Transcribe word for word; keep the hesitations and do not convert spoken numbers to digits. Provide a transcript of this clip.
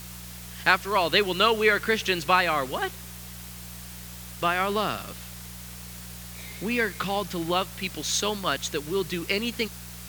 After all, they will know we are Christians by our what? By our love. We are called to love people so much that we'll do anything